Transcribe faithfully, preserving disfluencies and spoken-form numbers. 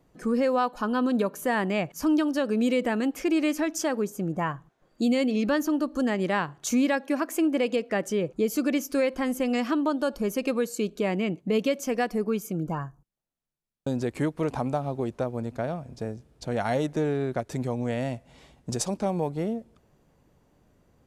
교회와 광화문 역사 안에 성경적 의미를 담은 트리를 설치하고 있습니다. 이는 일반 성도뿐 아니라 주일학교 학생들에게까지 예수 그리스도의 탄생을 한 번 더 되새겨볼 수 있게 하는 매개체가 되고 있습니다. 이제 교육부를 담당하고 있다 보니까요. 이제 저희 아이들 같은 경우에 이제 성탄목이